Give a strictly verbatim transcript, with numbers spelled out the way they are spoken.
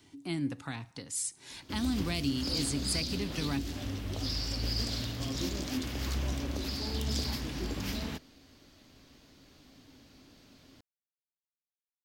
and the practice. Alan Reddy is executive director.